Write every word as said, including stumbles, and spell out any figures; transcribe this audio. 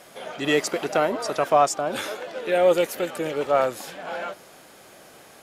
Did you expect the time, such a fast time? Yeah, I was expecting it because